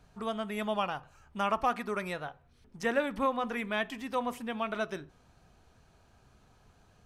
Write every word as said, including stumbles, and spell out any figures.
കൊണ്ടുവന്ന നിയമമാണ് നടപ്പാക്കി തുടങ്ങിയത്. ജലവിഭവ മന്ത്രി മാത്യു ടി തോമസിന്റെ മണ്ഡലത്തിൽ